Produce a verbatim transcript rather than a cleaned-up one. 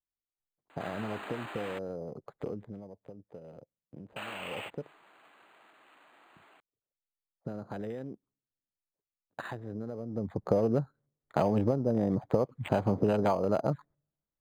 انا بطلت آه، كنت قلت ان انا بطلت آه، من سنة او اكتر. انا حاليا حاسس ان انا بندم في القرار ده، او مش بندم يعني محتار، مش عارف المفروض ارجع ولا لا.